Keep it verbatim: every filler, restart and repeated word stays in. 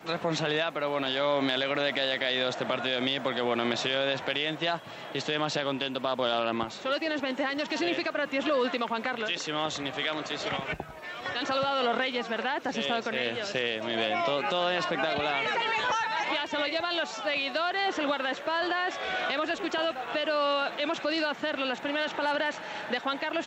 Responsabilidad, pero bueno, yo me alegro de que haya caído este partido de mí porque bueno, me sirvió de experiencia y estoy demasiado contento para poder hablar más. Solo tienes veinte años, ¿qué sí. significa para ti es lo último, Juan Carlos? Muchísimo, significa muchísimo. Te han saludado los Reyes, ¿verdad? ¿Has sí, estado con sí, ellos? Sí, muy bien, todo, todo espectacular. Ya se lo llevan los seguidores, el guardaespaldas, hemos escuchado, pero hemos podido hacerlo, las primeras palabras de Juan Carlos.